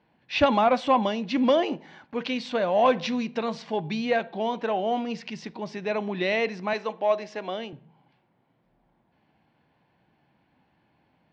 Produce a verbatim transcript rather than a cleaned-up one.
chamar a sua mãe de mãe, porque isso é ódio e transfobia contra homens que se consideram mulheres, mas não podem ser mãe.